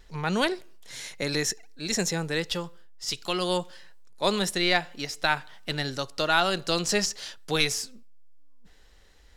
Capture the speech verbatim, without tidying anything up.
Manuel. Él es licenciado en Derecho, psicólogo con maestría y está en el doctorado. Entonces, pues,